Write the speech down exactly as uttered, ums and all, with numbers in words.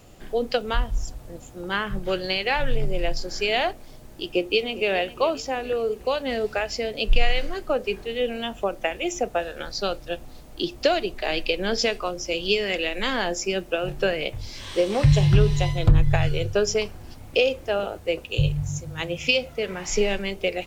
puntos más, más vulnerables de la sociedad y que tiene que ver con salud, con educación y que además constituyen una fortaleza para nosotros, histórica, y que no se ha conseguido de la nada, ha sido producto de, de muchas luchas en la calle. Entonces, esto de que se manifieste masivamente la